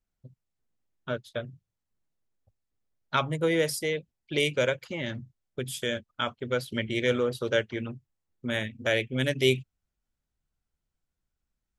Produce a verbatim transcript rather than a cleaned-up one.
अच्छा, आपने कभी वैसे प्ले कर रखे हैं कुछ, आपके पास मटेरियल हो, सो दैट यू नो मैं डायरेक्ट मैंने देख।